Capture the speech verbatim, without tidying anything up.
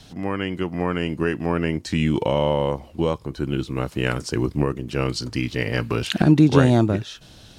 Good morning, good morning, great morning to you all. Welcome to News of My Fiance with Morgan Jones and D J Ambush. I'm D J right. Ambush.